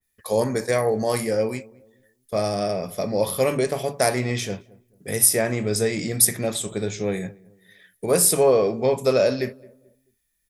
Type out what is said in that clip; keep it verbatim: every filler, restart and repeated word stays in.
القوام بتاعه ميه قوي. ف... فمؤخرا بقيت احط عليه نشا، بحيث يعني يبقى زي يمسك نفسه كده شويه. وبس ب- بفضل اقلب